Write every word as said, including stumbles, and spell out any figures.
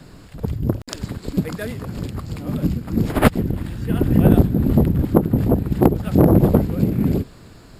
Interdit. Ah ouais. Voilà.